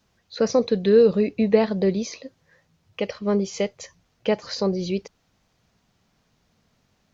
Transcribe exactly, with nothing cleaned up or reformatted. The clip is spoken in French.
soixante-deux rue Hubert de Lisle, quatre-vingt-dix-sept, quatre cent dix-huit,